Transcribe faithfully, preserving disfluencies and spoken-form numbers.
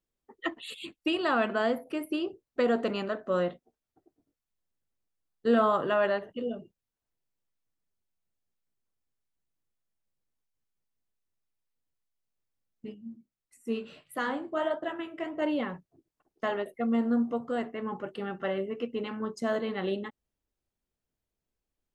Sí, la verdad es que sí, pero teniendo el poder. Lo, la verdad es que lo, sí. Sí. ¿Saben cuál otra me encantaría? Tal vez cambiando un poco de tema porque me parece que tiene mucha adrenalina.